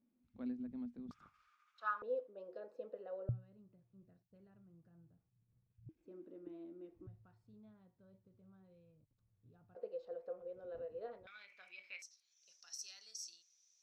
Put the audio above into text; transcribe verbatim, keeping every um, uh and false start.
¿Cuál es la que más te gusta? O sea, a mí me encanta, siempre la vuelvo a ver, Inter Interstellar me encanta. Siempre me, me, me fascina todo este tema de... Y aparte que ya lo estamos viendo en la realidad, ¿no? De estos viajes espaciales y